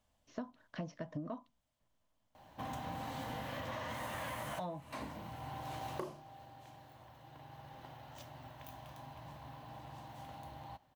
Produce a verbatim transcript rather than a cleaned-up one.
있어? 간식 같은 거? 어,